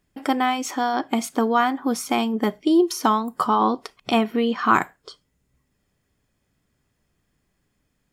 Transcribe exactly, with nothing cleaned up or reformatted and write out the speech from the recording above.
recognize her as the one who sang the theme song called Every Heart.